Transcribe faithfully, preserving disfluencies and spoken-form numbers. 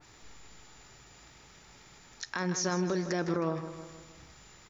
Ансамбль Добро.